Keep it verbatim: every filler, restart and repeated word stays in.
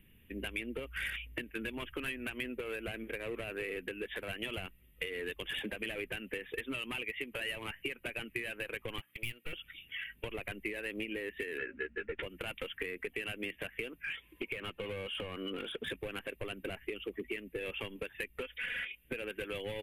ayuntamiento. Entendemos que un ayuntamiento de la envergadura de, del de Cerdañola, eh, de con sesenta mil habitantes, es normal que siempre haya una cierta cantidad de reconocimientos por la cantidad de miles de, de, de contratos que, que tiene la administración, y que no todos son se pueden hacer con la antelación suficiente o son perfectos, pero desde luego